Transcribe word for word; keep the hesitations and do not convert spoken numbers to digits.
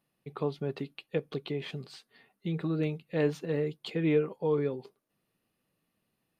in cosmetic applications, including as a carrier oil.